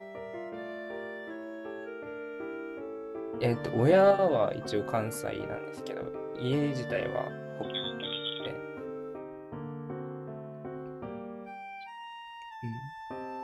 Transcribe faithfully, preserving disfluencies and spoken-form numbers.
えっと、親は一応関西なんですけど、家自体は北海道で、